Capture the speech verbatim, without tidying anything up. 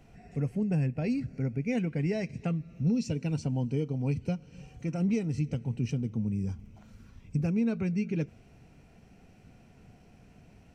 profundas del país, pero pequeñas localidades que están muy cercanas a Montevideo como esta, que también necesitan construcción de comunidad. Y también aprendí que la